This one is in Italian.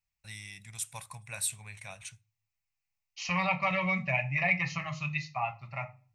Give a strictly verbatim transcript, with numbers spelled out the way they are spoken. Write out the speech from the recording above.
di, di uno sport complesso come il calcio. Sono d'accordo con te, direi che sono soddisfatto. Tra